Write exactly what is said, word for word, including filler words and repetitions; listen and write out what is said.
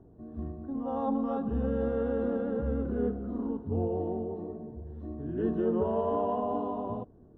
К нам на берег крутой ледяной